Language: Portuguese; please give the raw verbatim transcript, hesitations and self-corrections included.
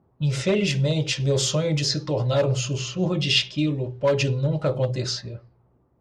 Infelizmente, meu sonho de se tornar um sussurro de esquilo pode nunca acontecer.